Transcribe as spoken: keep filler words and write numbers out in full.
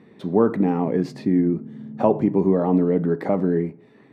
work now is to help people who are on the road to recovery